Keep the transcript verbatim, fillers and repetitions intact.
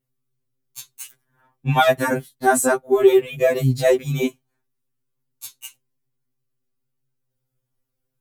matar ta sa kore riga da hijabi ne.